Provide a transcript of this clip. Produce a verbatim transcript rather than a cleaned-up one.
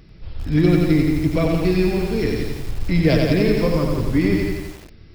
διότι υπάρχουν και δημορφίες. Οι γιατροί, οι φαρμακοποιοί,